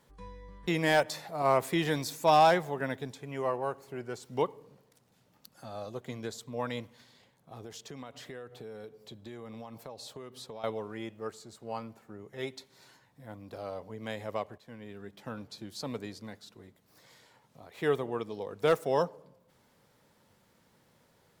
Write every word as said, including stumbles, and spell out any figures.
Looking at uh, Ephesians five, we're going to continue our work through this book. Uh, looking this morning, uh, there's too much here to, to do in one fell swoop, so I will read verses one through eight, and uh, we may have opportunity to return to some of these next week. Uh, hear the word of the Lord. Therefore,